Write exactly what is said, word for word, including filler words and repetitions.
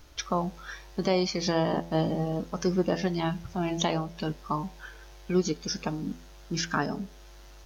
Wydaje się, że o tych wydarzeniach pamiętają tylko ludzie, którzy tam mieszkają.